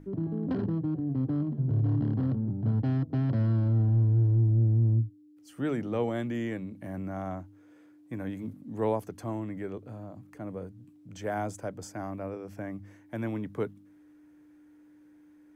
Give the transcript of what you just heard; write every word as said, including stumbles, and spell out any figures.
It's really low-endy, and, and uh, you know, you can roll off the tone and get a, uh, kind of a jazz type of sound out of the thing. And then when you put